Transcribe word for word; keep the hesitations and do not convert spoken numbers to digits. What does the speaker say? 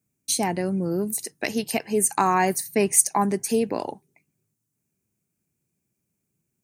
Shadow moved, but he kept his eyes fixed on the table.